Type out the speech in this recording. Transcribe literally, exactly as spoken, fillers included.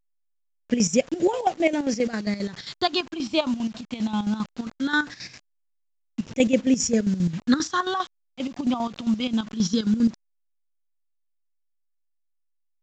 Plusieurs, ouais, mélanger bagay là. T'as que plusieurs monde qui étaient dans la rencontre là. T'as que plusieurs monde dans salle là. Et puis, qu'on a tombé dans plusieurs monde